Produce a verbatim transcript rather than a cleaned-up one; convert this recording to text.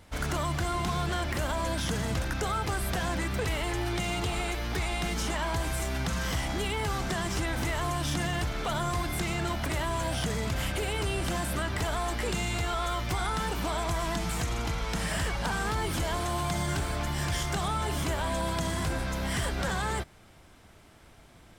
Кто кого накажет, кто поставит времени печать? Неудача вяжет, паутину пряжет, и неясно, как ее порвать. А я, что я на...